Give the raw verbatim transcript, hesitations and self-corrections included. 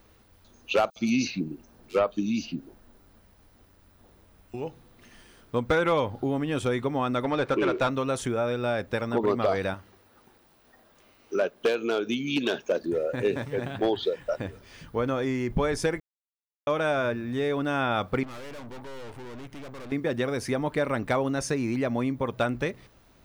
Rapidísimo, rapidísimo. ¿Hugo? Don Pedro, Hugo Miñoso, ¿ahí cómo anda? ¿Cómo le está sí. tratando la ciudad de la eterna primavera? Está? La eterna, divina esta ciudad, es hermosa esta ciudad. Bueno, y puede ser que ahora llegue una primavera un poco futbolística por Olimpia. Ayer decíamos que arrancaba una seguidilla muy importante